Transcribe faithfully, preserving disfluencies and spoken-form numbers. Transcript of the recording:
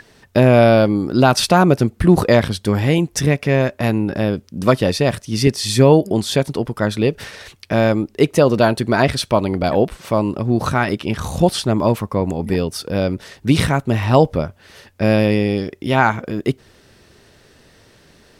Um, laat staan met een ploeg ergens doorheen trekken. En uh, wat jij zegt, je zit zo ontzettend op elkaars lip. Um, ik telde daar natuurlijk mijn eigen spanningen bij op. Van hoe ga ik in godsnaam overkomen op beeld? Um, wie gaat me helpen? Uh, ja, ik...